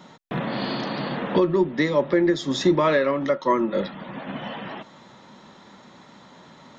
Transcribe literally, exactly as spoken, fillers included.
Oh look, they opened a sushi bar around the corner.